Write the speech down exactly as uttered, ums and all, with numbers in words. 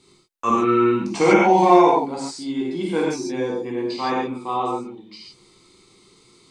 Ähm, Turnover und dass die Defense in der in den entscheidenden Phasen